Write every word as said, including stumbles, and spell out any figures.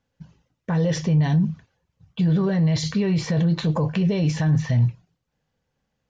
Palestinan, juduen espioi zerbitzuko kide izan zen.